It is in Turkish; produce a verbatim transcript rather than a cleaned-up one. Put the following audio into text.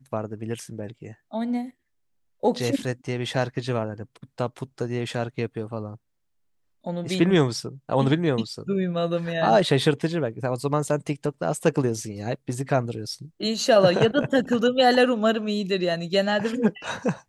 vardı, bilirsin belki. O ne? O kim? Cefret diye bir şarkıcı var, hani Putta Putta diye bir şarkı yapıyor falan. Onu Hiç bilmiyorum. bilmiyor musun? Ha, onu bilmiyor Hiç musun? duymadım yani. Aa, şaşırtıcı belki. O zaman sen TikTok'ta az takılıyorsun ya. Hep bizi kandırıyorsun. İnşallah, ya da takıldığım yerler umarım iyidir yani. Genelde